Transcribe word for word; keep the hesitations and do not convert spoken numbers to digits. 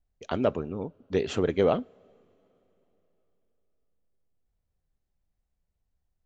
Anda, pues no. ¿De, sobre qué va?